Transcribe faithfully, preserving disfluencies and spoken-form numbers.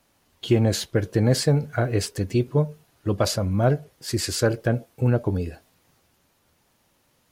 Quienes pertenecen a este tipo lo pasan mal si se saltan una comida.